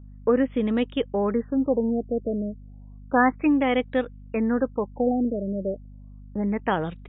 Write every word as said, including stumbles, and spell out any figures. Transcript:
ഒരു സിനിമയ്ക്ക് ഓഡിഷൻ തുടങ്ങിയപ്പോൾ തന്നെ കാസ്റ്റിംഗ് ഡയറക്ടർ എന്നോട് പൊക്കോളാൻ പറഞ്ഞത് എന്നെ തളർത്തി.